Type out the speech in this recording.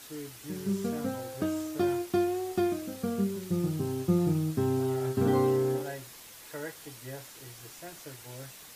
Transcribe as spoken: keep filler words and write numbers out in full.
to disassemble this uh, uh, what I corrected, yes, is the sensor board.